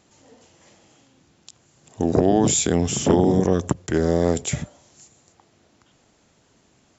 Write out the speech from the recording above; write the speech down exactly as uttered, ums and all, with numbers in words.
восемь сорок пять